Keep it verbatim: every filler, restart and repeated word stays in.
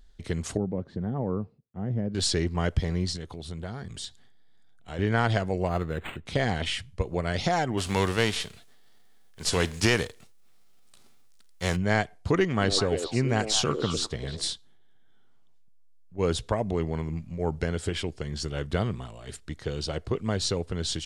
making four bucks an hour, I had to save my pennies, nickels, and dimes. I did not have a lot of extra cash, but what I had was motivation. And so I did it. And that putting myself in that circumstance was probably one of the more beneficial things that I've done in my life, because I put myself in a situation